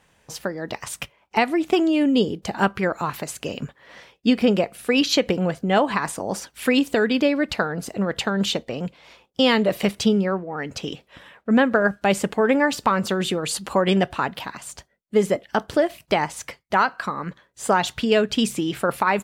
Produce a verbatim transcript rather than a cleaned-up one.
for your desk. Everything you need to up your office game. You can get free shipping with no hassles, free thirty-day returns and return shipping, and a fifteen-year warranty. Remember, by supporting our sponsors, you are supporting the podcast. Visit upliftdesk.com slash POTC for five